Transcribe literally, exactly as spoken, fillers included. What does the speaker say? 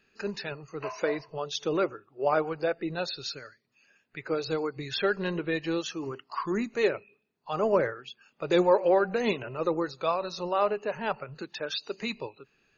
contend for the faith once delivered. Why would that be necessary? Because there would be certain individuals who would creep in unawares, but they were ordained. In other words, God has allowed it to happen to test the people.